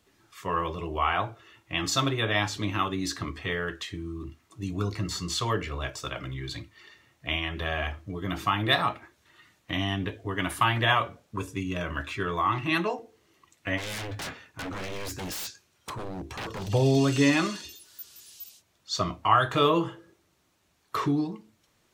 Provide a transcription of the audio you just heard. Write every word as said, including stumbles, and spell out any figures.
for a little while, and somebody had asked me how these compare to the Wilkinson sword gillettes that I've been using. And uh, we're going to find out. And we're going to find out with the uh, Mercure long handle. And I'm going to use this cool purple bowl again. Some Arco Cool